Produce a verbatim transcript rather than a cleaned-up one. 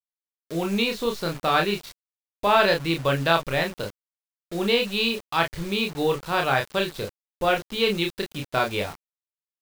उन्नी सौ संताली च भारत दी बंडा परैंत्त उ'नें गी अठमीं गोरखा राइफल्स च परतियै नियुक्त कीता गेआ।